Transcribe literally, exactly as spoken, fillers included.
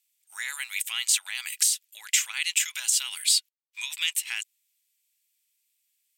Rare and refined ceramics, or tried and true bestsellers, Movement has